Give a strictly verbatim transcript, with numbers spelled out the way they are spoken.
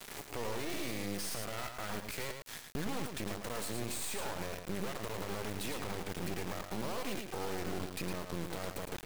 poi sarà anche l'ultima trasmissione, mi guardano dalla regia come per dire ma Mori o è l'ultima puntata?